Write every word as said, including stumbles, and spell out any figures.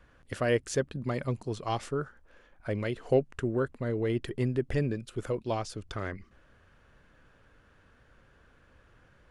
If I accepted my uncle's offer, I might hope to work my way to independence without loss of time.